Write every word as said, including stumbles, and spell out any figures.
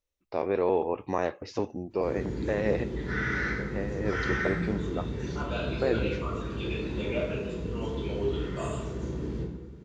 però ormai a questo punto è, è, è- non si può fare più nulla. Poi,